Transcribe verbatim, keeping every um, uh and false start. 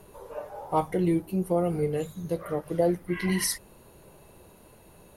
After lurking for a minute, the crocodile quickly spun.